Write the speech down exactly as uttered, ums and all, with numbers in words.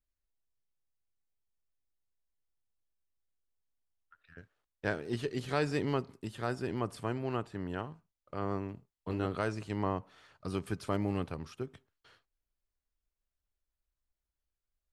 Okay. Ja, ich, ich reise immer, ich reise immer zwei Monate im Jahr. Ähm, und dann reise ich immer, also für zwei Monate am Stück.